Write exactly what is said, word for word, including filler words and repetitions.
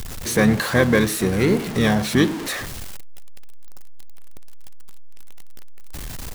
C'est une très belle série. Et ensuite,